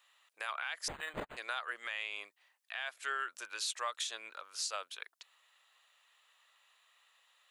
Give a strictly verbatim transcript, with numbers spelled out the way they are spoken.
Now, accident cannot remain after the destruction of the subject.